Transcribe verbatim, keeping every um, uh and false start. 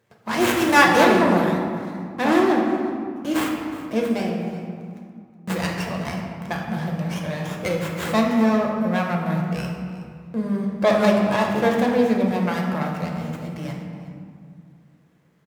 Why is he not in the one? I don't know. He's, his name, his actual name, not Mahendra is Samuel Ramamurthy. Mm. But like, I, for some reason in my mind, God,